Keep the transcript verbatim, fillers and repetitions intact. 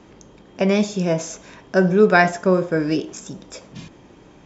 and then she has a blue bicycle with a red seat.